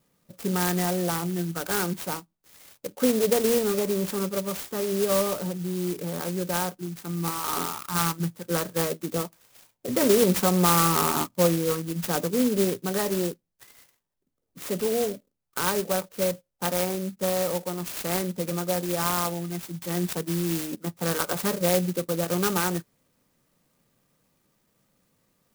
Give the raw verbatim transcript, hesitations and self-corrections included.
settimane all'anno in vacanza. E quindi da lì magari mi sono proposta io eh, di eh, aiutarli, insomma, a metterla a reddito. E da lì, insomma, poi ho iniziato. Quindi magari se tu hai qualche parente o conoscente che magari ha un'esigenza di mettere la casa a reddito, puoi dare una mano.